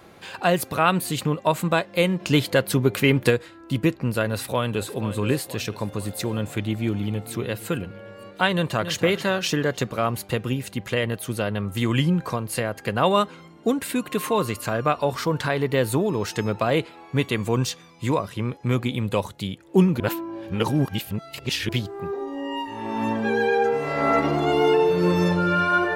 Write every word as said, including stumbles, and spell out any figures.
Als Brahms sich nun offenbar endlich dazu bequemte, die Bitten seines Freundes um solistische Kompositionen für die Violine zu erfüllen. Einen Tag später schilderte Brahms per Brief die Pläne zu seinem Violinkonzert genauer und fügte vorsichtshalber auch schon Teile der Solostimme bei, mit dem Wunsch, Joachim möge ihm doch die ungeöffneten Rufen gebieten.